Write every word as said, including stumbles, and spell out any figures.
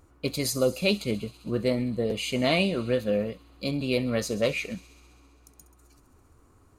It is located within the Cheyenne River Indian Reservation.